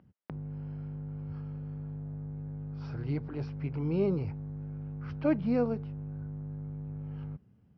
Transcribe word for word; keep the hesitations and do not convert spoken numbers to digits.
Слиплись пельмени. Что делать?